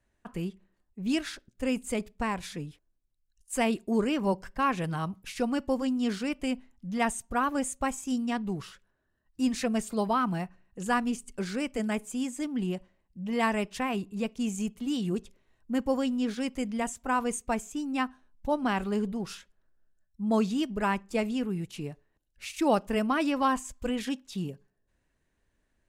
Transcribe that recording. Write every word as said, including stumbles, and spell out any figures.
вірш тридцять перший. Цей уривок каже нам, що ми повинні жити для справи спасіння душ. Іншими словами, замість жити на цій землі для речей, які зітліють, ми повинні жити для справи спасіння померлих душ. Мої браття віруючі, що тримає вас при житті?